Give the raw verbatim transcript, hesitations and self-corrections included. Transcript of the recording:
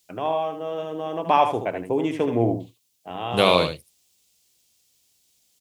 Nó nó nó nó bao phủ cả thành phố như sương mù. Đó. Rồi.